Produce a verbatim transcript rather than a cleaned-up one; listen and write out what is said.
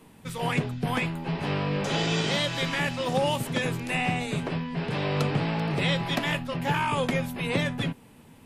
Oink, oink. Heavy metal horse goes neigh. Heavy metal cow gives me heavy